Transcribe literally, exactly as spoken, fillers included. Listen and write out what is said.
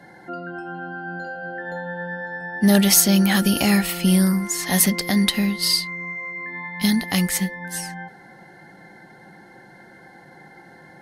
noticing how the air feels as it enters and exits.